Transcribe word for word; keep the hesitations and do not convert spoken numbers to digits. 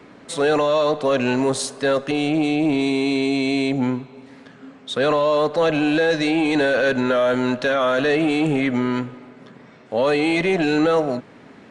صراط المستقيم صراط الذين أنعمت عليهم غير المغضوب